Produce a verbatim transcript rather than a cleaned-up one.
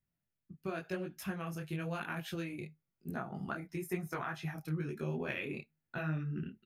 But then with time, I was like, you know what? Actually, no, like these things don't actually have to really go away. Um,